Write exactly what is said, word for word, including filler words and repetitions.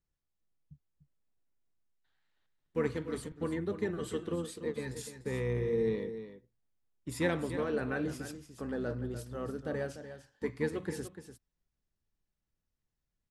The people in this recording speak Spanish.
Por ejemplo, suponiendo que nosotros este, hiciéramos, ¿no?, el análisis con el administrador de tareas de qué es lo que se